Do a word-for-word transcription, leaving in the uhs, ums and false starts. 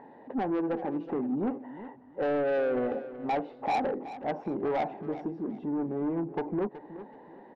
Tem medo da calistenia, é, mas, cara, assim, eu acho que vocês diminuem um pouco meu...